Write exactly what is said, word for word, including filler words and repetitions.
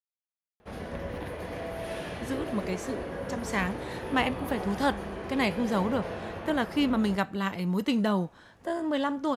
Giữ một cái sự trong sáng, mà em cũng phải thú thật, cái này không giấu được. Tức là khi mà mình gặp lại mối tình đầu, tức mười lăm tuổi